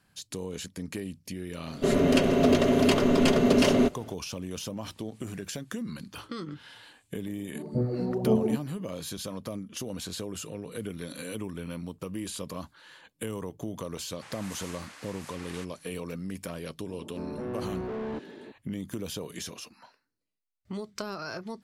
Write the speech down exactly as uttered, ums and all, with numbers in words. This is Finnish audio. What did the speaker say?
Sitten, sitten keittiö ja kokoussali, jossa mahtuu yhdeksänkymmentä. Hmm. Eli tämä on ihan hyvä. Se sanotaan, Suomessa se olisi ollut edullinen, mutta viisisataa euroa kuukaudessa tämmöisellä porukalle, jolla ei ole mitään ja tulot on vähän, niin kyllä se on iso summa. Mutta, mutta